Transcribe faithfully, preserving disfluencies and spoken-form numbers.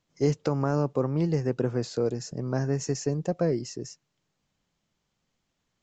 Es tomado por miles de profesores en más de sesenta países.